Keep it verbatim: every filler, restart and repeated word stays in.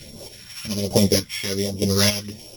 I'm going to paint that Chevy engine red.